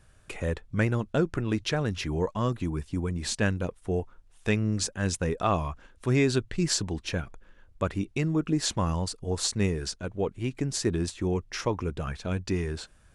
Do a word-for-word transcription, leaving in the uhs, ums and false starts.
Ked may not openly challenge you or argue with you when you stand up for things as they are, for he is a peaceable chap, but he inwardly smiles or sneers at what he considers your troglodyte ideas.